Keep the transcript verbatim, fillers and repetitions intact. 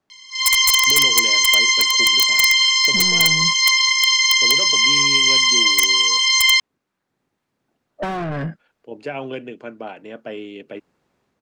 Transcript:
เมื่อลงแรงไว้มันคุ้มหรือเปล่าสมมติว่าสมมติว่าผมมีเงินอยู่ผมจะเอาเงินหนึ่งพันบาทเนี้ยไปไป